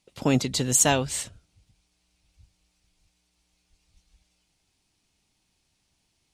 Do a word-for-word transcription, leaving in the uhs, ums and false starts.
pointed to the south.